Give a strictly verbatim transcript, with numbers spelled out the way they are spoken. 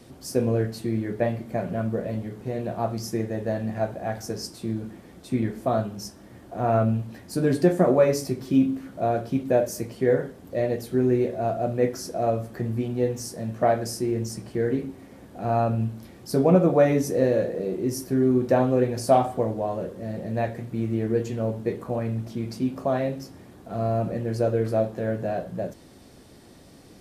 similar to your bank account number and your PIN. Obviously, they then have access to, to your funds. Um, so there's different ways to keep, uh, keep that secure, and it's really a, a mix of convenience and privacy and security. Um, so one of the ways uh, is through downloading a software wallet, and, and that could be the original Bitcoin Q T client, um, and there's others out there that, that